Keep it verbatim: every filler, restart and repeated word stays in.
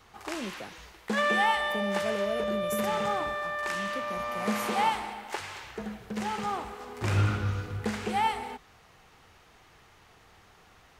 unica, con un valore inestimabile, appunto perché sì.